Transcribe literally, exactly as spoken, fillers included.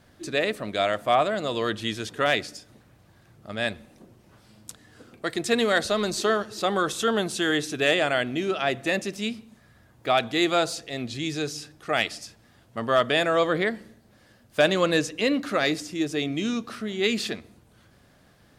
Today from God our Father and the Lord Jesus Christ. Amen. We're continuing our summer sermon series today on our new identity God gave us in Jesus Christ. Remember our banner over here? If anyone is in Christ, he is a new creation.